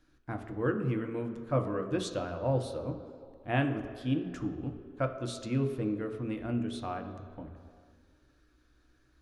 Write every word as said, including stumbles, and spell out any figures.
Afterward, he removed the cover of this dial also, and with a keen tool, cut the steel finger from the underside of the point.